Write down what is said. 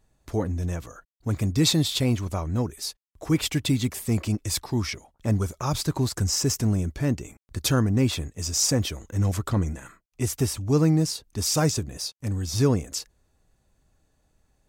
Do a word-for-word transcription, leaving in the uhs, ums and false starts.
important than ever. When conditions change without notice, quick strategic thinking is crucial. And with obstacles consistently impending, determination is essential in overcoming them. It's this willingness, decisiveness, and resilience